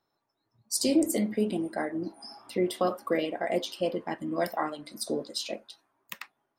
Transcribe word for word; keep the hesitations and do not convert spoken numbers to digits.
Students in pre-kindergarten through twelfth grade are educated by the North Arlington School District.